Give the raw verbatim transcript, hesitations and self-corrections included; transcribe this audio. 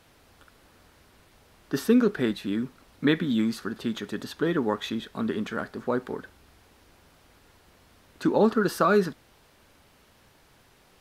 The single page view may be used for the teacher to display the worksheet on the interactive whiteboard. To alter the size of